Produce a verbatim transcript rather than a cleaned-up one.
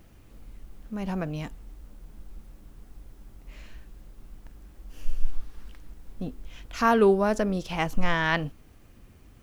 ทำไมทำแบบนี้นี่ถ้ารู้ว่าจะมีแคสงาน